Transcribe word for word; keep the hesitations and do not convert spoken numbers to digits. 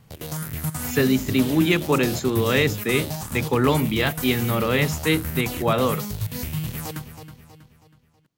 Se distribuye por el sudoeste de Colombia y el noroeste de Ecuador.